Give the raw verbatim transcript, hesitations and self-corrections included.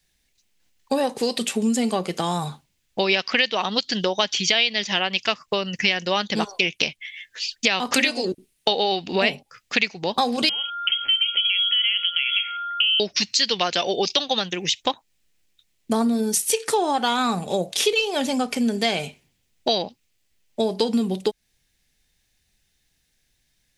어, 야, 그것도 좋은 생각이다. 어, 야, 그래도 아무튼 너가 디자인을 잘하니까 그건 그냥 너한테 응. 맡길게. 야, 아, 그리고, 그리고, 어, 어, 왜? 어. 그- 그리고 뭐? 아, 우리, 어, 굿즈도 맞아. 어, 어떤 거 만들고 싶어? 나는 스티커랑, 어, 키링을 생각했는데, 어, 어, 너는 뭐 또,